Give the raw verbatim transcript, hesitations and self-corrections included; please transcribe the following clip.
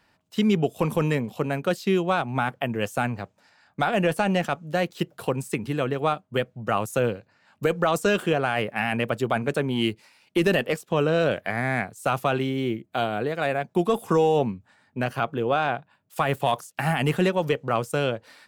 ที่มีบุคคลคนหนึ่งคนนั้นก็ชื่อว่ามาร์คแอนเดอร์สันครับมาร์คแอนเดอร์สันเนี่ยครับได้คิดค้นสิ่งที่เราเรียกว่าเว็บเบราว์เซอร์เว็บเบราว์เซอร์คืออะไรอ่าในปัจจุบันก็จะมี Internet Explorer อ่า Safari เอ่อเรียกอะไรนะ Google Chrome นะครับหรือว่า Firefox อ่าอันนี้เขาเรียกว่าเว็บเบราว์เซอร์